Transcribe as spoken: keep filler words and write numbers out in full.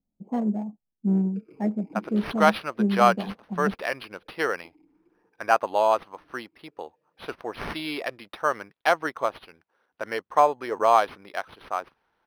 At the discretion of the judge is the first engine of tyranny, and that the laws of a free people should foresee and determine every question that may probably arise in the exercise